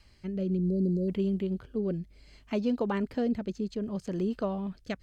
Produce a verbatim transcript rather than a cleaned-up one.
ដីនីមួយៗរៀងៗខ្លួនហើយយើងក៏បានឃើញថាប្រជាជនអូស្ត្រាលីក៏ចាប់